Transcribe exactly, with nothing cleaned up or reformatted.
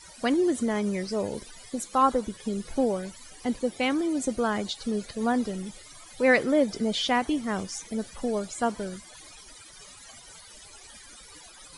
When he was nine years old, his father became poor, and the family was obliged to move to London, where it lived in a shabby house in a poor suburb.